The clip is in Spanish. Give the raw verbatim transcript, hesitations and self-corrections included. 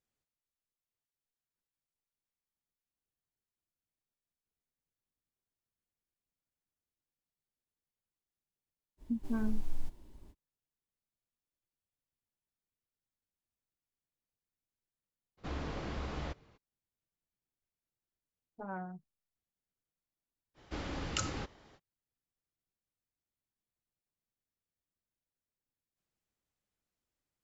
Ujú. Ah,